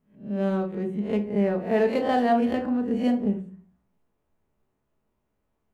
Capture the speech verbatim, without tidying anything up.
No, pues sí te creo. Pero ¿qué tal ahorita? ¿Cómo te sientes?